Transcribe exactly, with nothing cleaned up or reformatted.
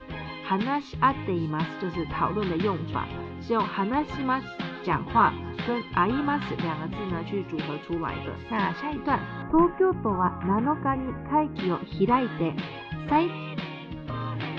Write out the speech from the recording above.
話し合っています就是讨论的用法，是用話します讲话跟会います两个字呢去组合出来的。那下一段，東京都はなのかに会議を開いて再